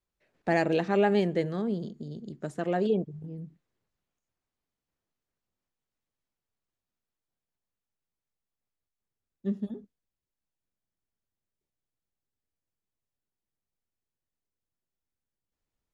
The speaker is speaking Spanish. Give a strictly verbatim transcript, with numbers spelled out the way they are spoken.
para relajar la mente, ¿no? Y, y, y pasarla bien también. Ujú.